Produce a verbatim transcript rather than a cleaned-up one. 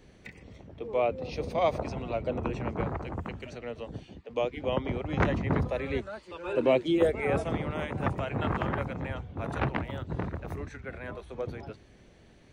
तो बाद शफाफ किस्म का इलाका नजर छड़ा पे कर सकने तो तो बाकी गांव में और भी इतना शरीफ इफ्तारी ले तो बाकी है कि असा भी होना इफ्तारी ना करने हाथ चल धोने फ्रूट शूट कटने तो उस तो बाद